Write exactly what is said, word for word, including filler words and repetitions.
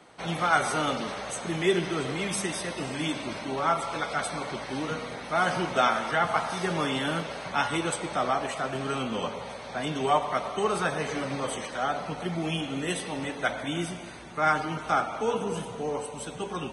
E vazando os primeiros dois mil e seiscentos litros doados pela Caixa de Cultura para ajudar já a partir de amanhã a rede hospitalar do estado do Rio Grande do Norte. Está indo algo para todas as regiões do nosso estado, contribuindo nesse momento da crise para juntar todos os esforços do setor produtivo.